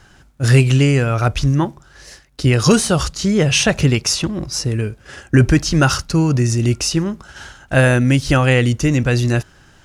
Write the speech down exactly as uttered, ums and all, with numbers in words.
réglé euh, rapidement, qui est ressorti à chaque élection. C'est le, le petit marteau des élections, euh, mais qui en réalité n'est pas une affaire.